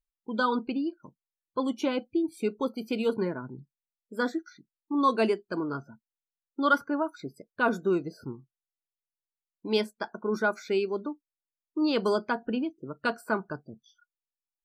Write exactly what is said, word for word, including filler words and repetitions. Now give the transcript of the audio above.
куда он переехал, получая пенсию после серьезной раны, зажившей много лет тому назад, но раскрывавшейся каждую весну. Место, окружавшее его дом, не было так приветливо, как сам коттедж.